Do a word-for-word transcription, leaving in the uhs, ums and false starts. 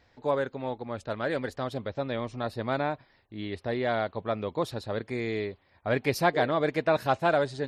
A ver cómo, cómo está el Madrid. Hombre, estamos empezando, llevamos una semana y está ahí acoplando cosas, a ver qué, a ver qué saca, ¿no? A ver qué tal Hazard, a ver si se